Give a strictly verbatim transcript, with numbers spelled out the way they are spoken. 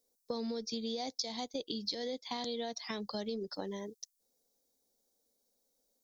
با مدیریت جهت ایجاد تغییرات همکاری می‌کنند.